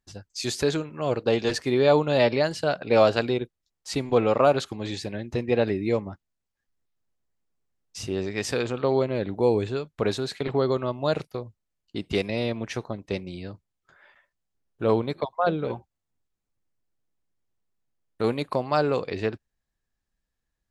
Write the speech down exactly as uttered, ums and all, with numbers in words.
Si usted es un horda y le escribe a uno de Alianza, le va a salir símbolos raros como si usted no entendiera el idioma. Sí, es que eso, eso es lo bueno del WoW, eso, por eso es que el juego no ha muerto y tiene mucho contenido. Lo único malo, lo único malo es el